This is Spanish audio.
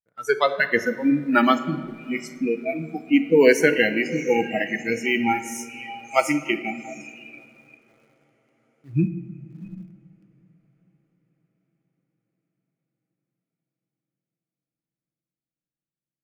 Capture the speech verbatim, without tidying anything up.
Hace falta que sepan nada más explotar un poquito ese realismo como para que sea así más, más inquietante. Uh-huh.